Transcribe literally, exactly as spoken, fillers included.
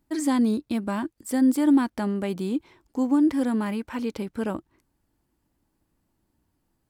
जानी एबा जन्जीर मातम बायदि गुबुन धोरोमारि फालिथायफोराव।